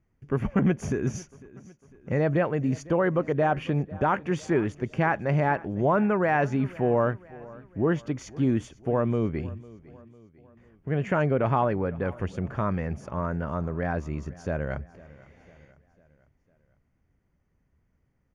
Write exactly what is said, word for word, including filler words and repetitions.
performances. And evidently the storybook adaptation, Doctor Seuss, The Cat in the Hat, won the Razzie for Worst Excuse for a Movie. We're going to try and go to Hollywood uh, for some comments on, on the Razzies, et cetera.